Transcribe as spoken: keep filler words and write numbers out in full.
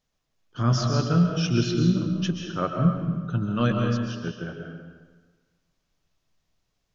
Passwörter, Schlüssel und Chipkarten können neu ausgestellt werden.